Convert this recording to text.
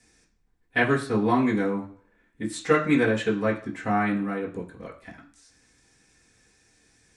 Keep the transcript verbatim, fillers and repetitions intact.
Ever so long ago, it struck me that I should like to try and write a book about cats.